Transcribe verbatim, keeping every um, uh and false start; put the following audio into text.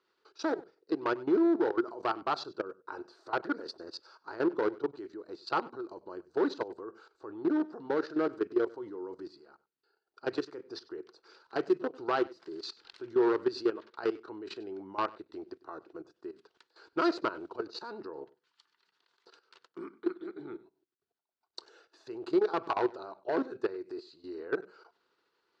So, in my new role of ambassador and fabulousness, I am going to give you a sample of my voiceover for new promotional video for Eurovisia. I just get the script. I did not write this, the Eurovision Eye Commissioning Marketing Department did. Nice man called Sandro. Thinking about a holiday this year,